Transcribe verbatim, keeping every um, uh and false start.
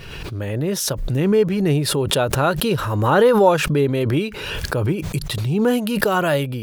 मैंने सपने में भी नहीं सोचा था कि हमारे वॉश बे में भी कभी इतनी महंगी कार आएगी।